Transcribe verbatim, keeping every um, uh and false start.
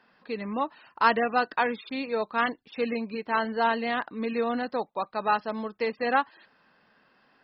yookiin immoo adaba qarshii yookaan shilingii Taanzaaniyaa miliyoona tokko akka baasan murteesseera.